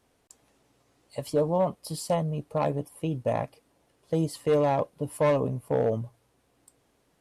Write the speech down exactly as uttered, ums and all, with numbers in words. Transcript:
If you want to send me private feedback, please fill out the following form.